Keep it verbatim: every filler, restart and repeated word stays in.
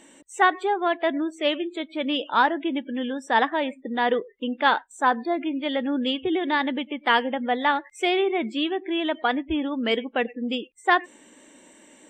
సబ్జా water ను సేవించొచ్చని ఆరోగ్య నిపుణులు సలహా ఇస్తున్నారు. ఇంకా సబ్జా గింజలను నీటిలో నానబెట్టి తాగడం వల్ల శరీర జీవక్రియల పనితీరు మెరుగుపడుతుంది.